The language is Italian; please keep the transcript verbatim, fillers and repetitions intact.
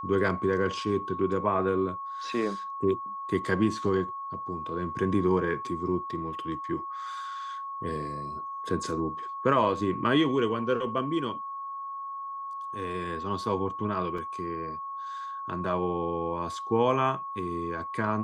due campi da calcetto e due da padel, sì. che, che capisco che appunto da imprenditore ti frutti molto di più, eh, senza dubbio. Però sì, ma io pure quando ero bambino eh, sono stato fortunato perché andavo a scuola e accanto